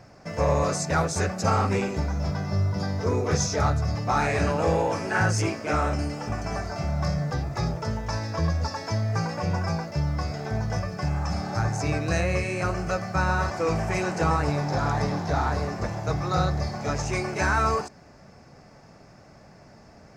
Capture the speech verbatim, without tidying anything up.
Poor Scouser Tommy, who was shot by an old Nazi gun. As he lay on the battlefield dying, dying, dying, with the blood gushing out.